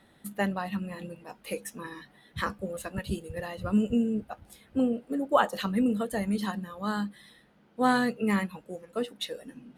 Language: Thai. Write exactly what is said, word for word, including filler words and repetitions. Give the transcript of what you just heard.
สแตนด์บายทำงานมึงแบบเท็กซ์มาหากูสักนาทีนึงก็ได้ใช่ป่ะมึงแบบมึงไม่รู้กูอาจจะทำให้มึงเข้าใจไม่ชัดนะว่าว่างานของกูมันก็ฉุกเฉิน